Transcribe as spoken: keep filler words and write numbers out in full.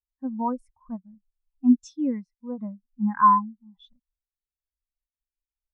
Her voice quivered, and tears glittered in her eyelashes.